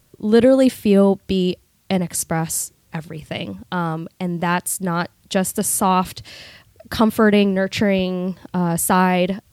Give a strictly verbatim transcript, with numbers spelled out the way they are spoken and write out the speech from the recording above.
literally feel, be, and express everything. Um, and that's not just the soft, comforting, nurturing uh, side